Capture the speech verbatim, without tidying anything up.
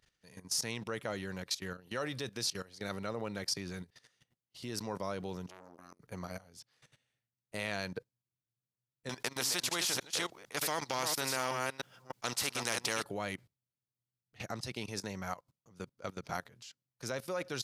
insane breakout year next year. He already did this year. He's going to have another one next season. He is more valuable than Jaylen Brown in my eyes. And in, in the situation, if I'm Boston now, I'm taking that Derek White. I'm taking his name out of the of the package because I feel like there's